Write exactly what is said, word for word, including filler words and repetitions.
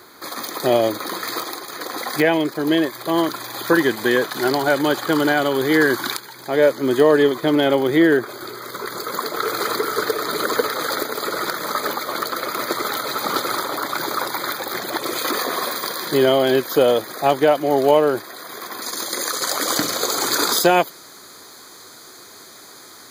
uh, gallon per minute pump. It's a pretty good bit. I don't have much coming out over here. I got the majority of it coming out over here. You know, and it's uh, I've got more water south